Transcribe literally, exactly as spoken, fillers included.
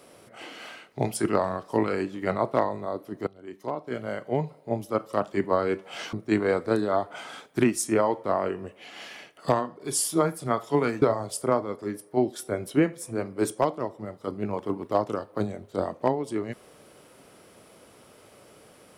Mums ir kolēģi gan attālināti, gan arī klātienē, un mums darba kārtībā ir informatīvajā daļā trīs jautājumi. Es aicinātu kolēģi strādāt līdz pulkstens vienpadsmitiem bez pārtraukumiem, kādu minūti varbūt ātrāk paņemt pauzi.